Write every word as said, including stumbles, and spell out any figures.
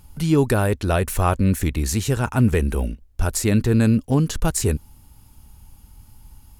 AudioGuide-Leitfaden für die sichere Anwendung, Patientinnen und Patienten.